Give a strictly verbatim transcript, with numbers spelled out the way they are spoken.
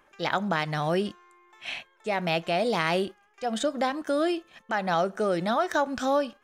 là ông bà nội. Cha mẹ kể lại, trong suốt đám cưới, bà nội cười nói không thôi,